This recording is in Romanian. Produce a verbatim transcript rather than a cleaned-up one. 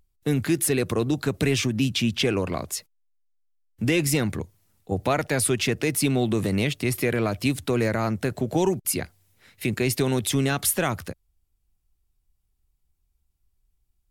încât să le producă prejudicii celorlalți. De exemplu, o parte a societății moldovenești este relativ tolerantă cu corupția, fiindcă este o noțiune abstractă.